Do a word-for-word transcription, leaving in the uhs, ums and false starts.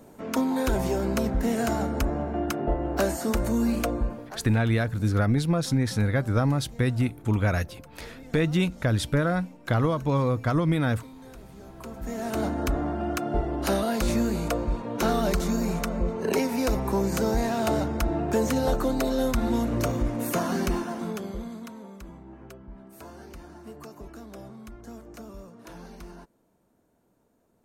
Στην άλλη άκρη της γραμμής μας είναι η συνεργάτηδά μας Πέγγι Βουλγαράκη. Πέγγι, καλησπέρα, καλό, από, καλό μήνα εύχομαι.